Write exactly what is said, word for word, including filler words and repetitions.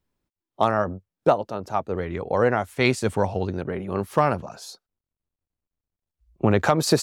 on our belt on top of the radio, or in our face if we're holding the radio in front of us. When it comes to